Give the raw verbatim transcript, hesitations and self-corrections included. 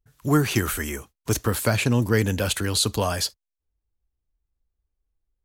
We're here for you with professional-grade industrial supplies.